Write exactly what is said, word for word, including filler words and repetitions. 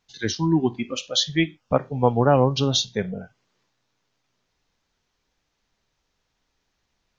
mostrés un logotip específic per commemorar l'onze de setembre.